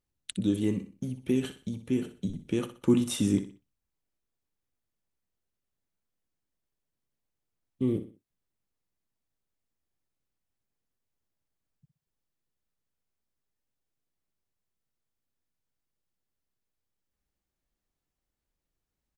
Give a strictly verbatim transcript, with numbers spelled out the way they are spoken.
deviennent hyper, hyper, hyper politisés. Mm.